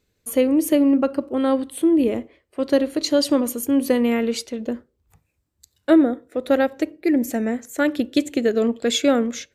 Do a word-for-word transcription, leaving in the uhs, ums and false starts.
Sevimli sevimli bakıp onu avutsun diye fotoğrafı çalışma masasının üzerine yerleştirdi. Ama fotoğraftaki gülümseme sanki gitgide donuklaşıyormuş,